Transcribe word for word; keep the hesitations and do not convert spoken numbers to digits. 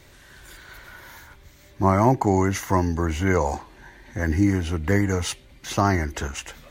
My uncle is from Brazil, and he is a data scientist.